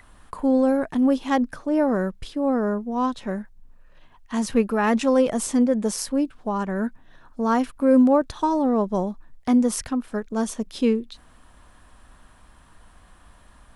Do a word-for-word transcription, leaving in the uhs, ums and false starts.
cooler, and we had clearer, purer water. As we gradually ascended the sweet water, life grew more tolerable and discomfort less acute.